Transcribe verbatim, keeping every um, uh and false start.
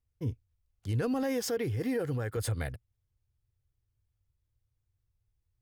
किन मलाई यसरी हेरिरहनु भएको छ, म्याडम?